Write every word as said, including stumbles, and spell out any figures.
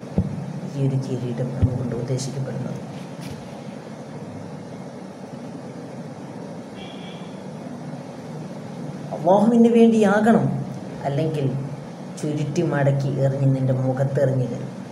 ഈ ഒരു കിരീടം എന്നുകൊണ്ട് ഉദ്ദേശിക്കപ്പെടുന്നത്. അല്ലാഹുവിന് വേണ്ടിയാകണം, അല്ലെങ്കിൽ ചുരുട്ടി മടക്കി എറിഞ്ഞ് നിൻ്റെ മുഖത്തെറിഞ്ഞു തരും.